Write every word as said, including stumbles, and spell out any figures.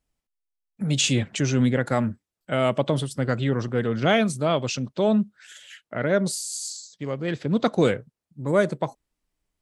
мячи чужим игрокам. Потом, собственно, как Юра уже говорил, Giants, да, Вашингтон, Рэмс, Филадельфия. Ну, такое. Бывает и похуже.